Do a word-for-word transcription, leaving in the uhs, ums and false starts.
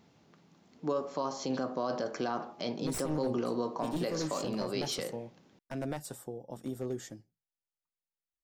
Workforce Singapore, the Club, and Interpol Global Complex for Innovation. And the metaphor of evolution.